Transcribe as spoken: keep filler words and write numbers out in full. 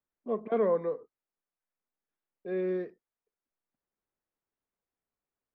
No, claro, no. eh,